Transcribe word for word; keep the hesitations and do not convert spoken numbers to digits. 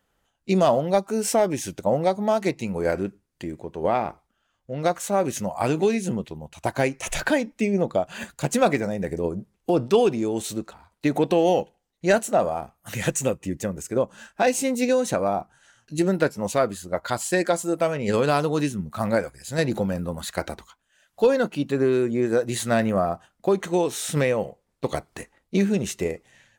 今音楽サービスとか音楽マーケティングをやるっていうことは、音楽サービスのアルゴリズムとの戦い、戦いっていうのか、勝ち負けじゃないんだけど、をどう利用するかっていうことを、奴らは、奴らって言っちゃうんですけど、配信事業者は自分たちのサービスが活性化するためにいろいろアルゴリズムを考えるわけですね。リコメンドの仕方とか。こういうのを聞いてるユーザー、リスナーには、こういう曲を進めようとかっていうふうにして、